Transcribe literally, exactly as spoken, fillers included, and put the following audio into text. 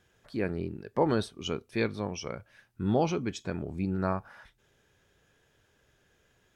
Taki, a nie inny pomysł, że twierdzą, że może być temu winna